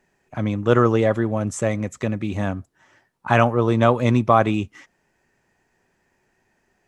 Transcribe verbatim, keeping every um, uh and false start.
I mean, literally everyone's saying it's going to be him. I don't really know anybody